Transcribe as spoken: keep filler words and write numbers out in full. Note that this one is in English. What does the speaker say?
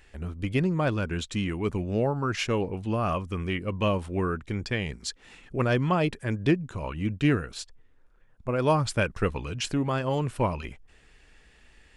and of beginning my letters to you with a warmer show of love than the above word contains, when I might and did call you dearest. But I lost that privilege through my own folly.